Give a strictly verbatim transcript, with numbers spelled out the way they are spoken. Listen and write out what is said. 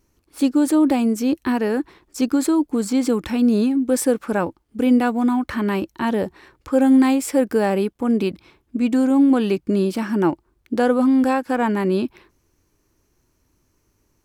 जिगुजौ दाइनजि आरो जिगुजौ गुजि जौथाइनि बोसोरफोराव बृन्दाबनाव थानाय आरो फोरोंनाय सोरगोआरि पन्डित विदुरुं मल्लिकनि जाहोनाव दरभंगा घरानानि